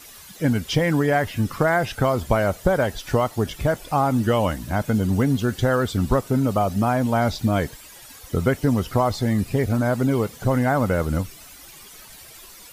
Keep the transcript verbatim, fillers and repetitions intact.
in a chain reaction crash caused by a FedEx truck which kept on going. Happened in Windsor Terrace in Brooklyn about nine last night. The victim was crossing Caton Avenue at Coney Island Avenue.